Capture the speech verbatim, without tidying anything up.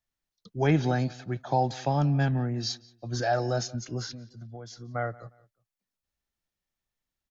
Wavelength recalled fond memories of his adolescence listening to The Voice of America.